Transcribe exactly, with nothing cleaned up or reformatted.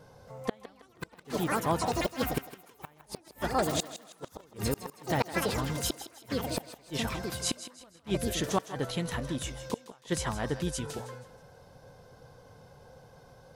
地方早早此后也没有在世界上地子地上地子是抓来的天残地缺，是抢来的低级货。